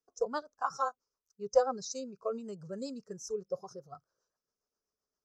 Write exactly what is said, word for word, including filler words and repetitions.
זאת אומרת, ככה יותר אנשים מכל מיני גוונים ייכנסו לתוך החברה.